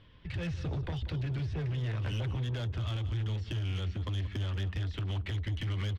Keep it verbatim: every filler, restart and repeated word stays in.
Pécresse aux portes des Deux-Sèvres hier. La candidate à la présidentielle s'est en effet arrêtée à seulement quelques kilomètres